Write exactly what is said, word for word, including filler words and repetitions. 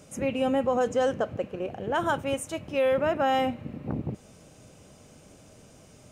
इस वीडियो में बहुत जल्द। तब तक के लिए अल्लाह हाफिज़, टेक केयर, बाय बाय।